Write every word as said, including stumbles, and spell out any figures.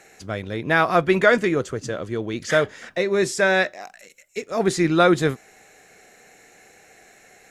Mainly. Now, I've been going through your Twitter of your week. So it was uh, it, obviously loads of